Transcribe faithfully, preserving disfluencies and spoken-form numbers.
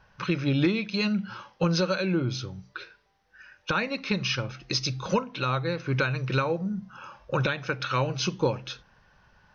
Privilegien unserer Erlösung. Deine Kindschaft ist die Grundlage für deinen Glauben und dein Vertrauen zu Gott.